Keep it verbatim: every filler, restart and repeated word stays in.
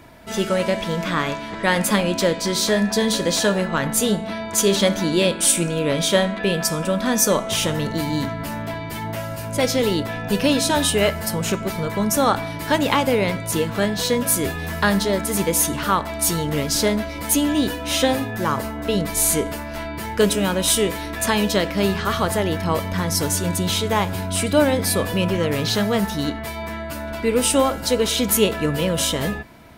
提供一个平台，让参与者置身真实的社会环境，切身体验虚拟人生，并从中探索生命意义。在这里，你可以上学、从事不同的工作，和你爱的人结婚生子，按着自己的喜好经营人生，经历生老病死。更重要的是，参与者可以好好在里头探索现今世代许多人所面对的人生问题，比如说这个世界有没有神？